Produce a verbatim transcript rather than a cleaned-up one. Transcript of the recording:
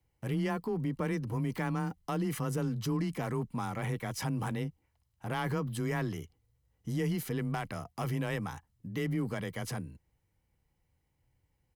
रियाको विपरीत भूमिकामा अली फजल जोडीका रूपमा रहेका छन् भने राघव जुयालले यही फिल्मबाट अभिनयमा डेब्यू गरेका छन्।